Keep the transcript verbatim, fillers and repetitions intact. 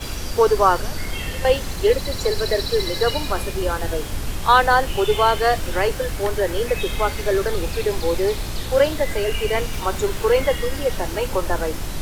பொதுவாக இவை எடுத்துச் செல்வதற்கு மிகவும் வசதியானவை. ஆனால் பொதுவாக ரைபிள் போன்ற நீண்ட துப்பாக்கிகளுடன் ஒப்பிடும்போது குறைந்த செயல்திறன் மற்றும் குறைந்த துல்லியத்தன்மை கொண்டவை.